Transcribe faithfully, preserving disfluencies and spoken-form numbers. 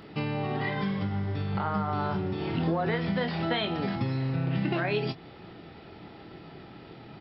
Uh, what is this thing? Right?